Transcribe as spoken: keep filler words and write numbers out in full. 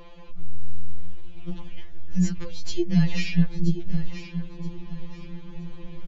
Запусти дальше, дальше.